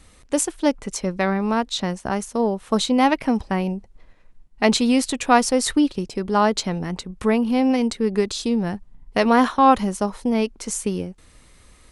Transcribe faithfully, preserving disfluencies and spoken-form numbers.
This afflicted her very much, as I saw, for she never complained, and she used to try so sweetly to oblige him and to bring him into a good humour, that my heart has often ached to see it.